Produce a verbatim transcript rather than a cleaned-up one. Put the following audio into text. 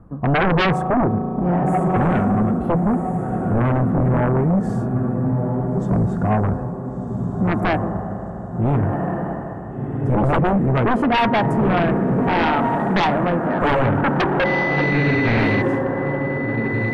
I'm always going to school. Yes. Yeah, I'm a keeper, learning from you always. So I'm a scholar. Love that. Yeah. You you should, you like, you should add that to your uh, bio right there. Oh, yeah.